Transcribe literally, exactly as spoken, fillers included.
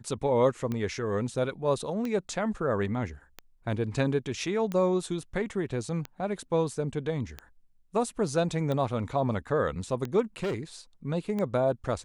support from the assurance that it was only a temporary measure, and intended to shield those whose patriotism had exposed them to danger, thus presenting the not uncommon occurrence of a good case making a bad precedent.